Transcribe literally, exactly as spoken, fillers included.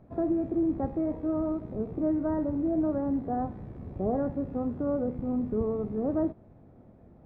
Pagué trinta pesos, os tres valen diez noventa, pero se son todos juntos,